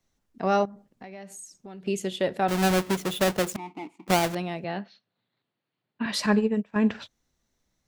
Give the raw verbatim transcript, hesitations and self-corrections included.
Well, I guess one piece of shit found another piece of shit. That's not that surprising, I guess. Gosh, how do you even find